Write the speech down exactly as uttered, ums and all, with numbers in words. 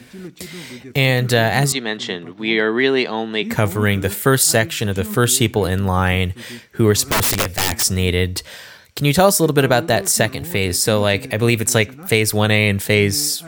And uh, as you mentioned, we are really only covering the first section of the first people in line who are supposed to get vaccinated. Can you tell us a little bit about that second phase? So, like, I believe it's like phase one A and phase